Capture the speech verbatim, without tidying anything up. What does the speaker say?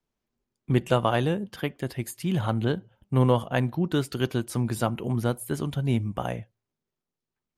Mittlerweile trägt der Textilhandel nur noch ein gutes Drittel zum Gesamtumsatz des Unternehmen bei.